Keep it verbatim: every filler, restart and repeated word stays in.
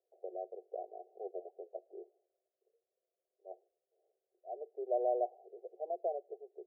sen lääkäristäämään uupumuksen takia. No, annettiin illalla, sanotaan, että sitten